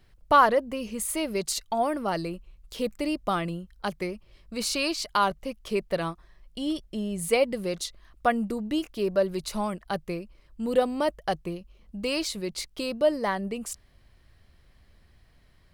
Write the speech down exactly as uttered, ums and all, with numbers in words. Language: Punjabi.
ਭਾਰਤ ਦੇ ਹਿੱਸੇ ਵਿੱਚ ਆਉਣ ਵਾਲੇ ਖੇਤਰੀ ਪਾਣੀ ਅਤੇ ਵਿਸ਼ੇਸ਼ ਆਰਥਿਕ ਖੇਤਰਾਂ ਈ ਈ ਜ਼ੈਡ ਵਿੱਚ ਪਣਡੁੱਬੀ ਕੇਬਲ ਵਿਛਾਉਣ ਅਤੇ ਮੁਰੰਮਤ ਅਤੇ ਦੇਸ਼ ਵਿੱਚ ਕੇਬਲ ਲੈਂਡਿੰਗ